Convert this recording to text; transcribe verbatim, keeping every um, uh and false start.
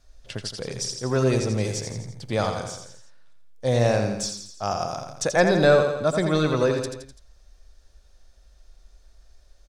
TrickSpace. It really is amazing, to be honest. And uh, to end a note, nothing really related to